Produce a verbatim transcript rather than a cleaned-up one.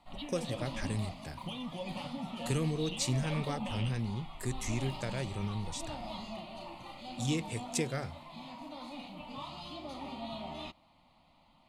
허세가 다름이 있다. 그러므로 진한과 변한이 그 뒤를 따라 일어난 것이다. 이에 백제가